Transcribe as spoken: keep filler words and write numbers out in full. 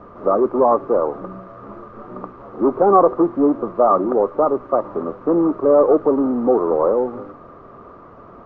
value to ourselves. You cannot appreciate the value or satisfaction of thin, clear opaline motor oil